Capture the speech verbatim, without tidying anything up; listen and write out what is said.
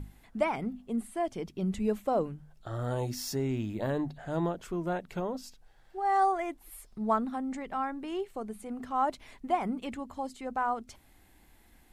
Then insert it into your phone. I see. And how much will that cost? Well, it's one hundred R M B for the SIM card. Then it will cost you about